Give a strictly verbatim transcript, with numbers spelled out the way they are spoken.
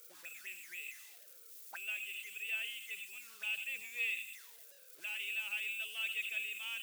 करते हुए, अल्लाह के किबरियाई के गुण गाते हुए, ला इलाहा इल्लल्लाह के कलिमात